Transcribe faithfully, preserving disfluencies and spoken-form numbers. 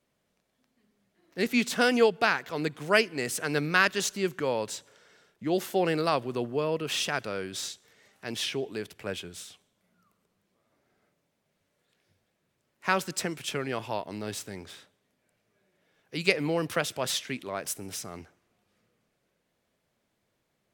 If you turn your back on the greatness and the majesty of God, you'll fall in love with a world of shadows and short-lived pleasures. How's the temperature in your heart on those things? Are you getting more impressed by streetlights than the sun?